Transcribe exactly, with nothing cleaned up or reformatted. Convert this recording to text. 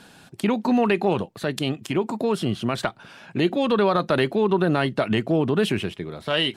記録もレコード。最近記録更新しました。レコードで笑った、レコードで泣いた、レコードで出社してください。